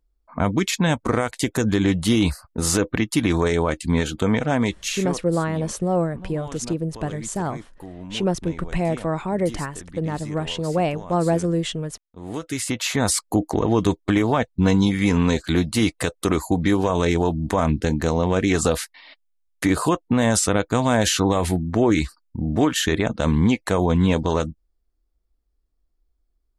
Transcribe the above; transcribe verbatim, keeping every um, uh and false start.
Обычная практика для людей. Запретили воевать между мирами. She must rely on a slower appeal to Stephen's better self. She must be prepared for a harder task than that of rushing away while resolution was... Вот и сейчас кукловоду плевать на невинных людей, которых убивала его банда головорезов. Пехотная сороковая шла в бой. Больше рядом никого не было.